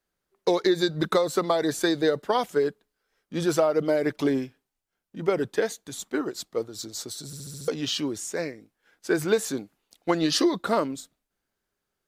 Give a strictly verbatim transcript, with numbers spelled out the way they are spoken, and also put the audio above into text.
Or is it because somebody say they're a prophet, you just automatically, you better test the spirits, brothers and sisters. This is what Yeshua is saying. It says, listen, when Yeshua comes,